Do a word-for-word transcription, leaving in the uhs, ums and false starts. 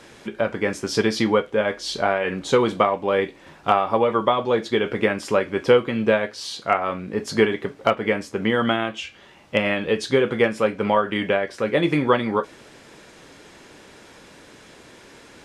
up against the Sidisi Whip decks, uh, and so is Bowblade. Uh, however, Bowblade's good up against like the token decks, um, it's good up against the Mirror Match, and it's good up against like the Mardu decks, like anything running...